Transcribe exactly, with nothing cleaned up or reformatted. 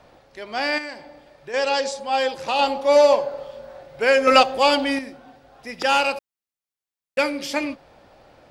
कि मैं डेरा इस्माइल खान को बैनुल अक़वामी तिजारत जंक्शन